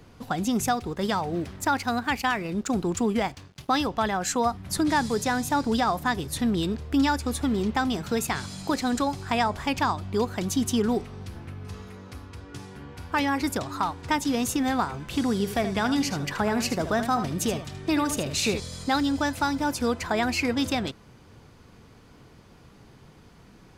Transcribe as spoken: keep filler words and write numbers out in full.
环境消毒的药物，造成二十二人中毒住院。网友爆料说，村干部将消毒药发给村民，并要求村民当面喝下，过程中还要拍照留痕迹记录。二月二十九号，大纪元新闻网披露一份辽宁省朝阳市的官方文件，内容显示，辽宁官方要求朝阳市卫健委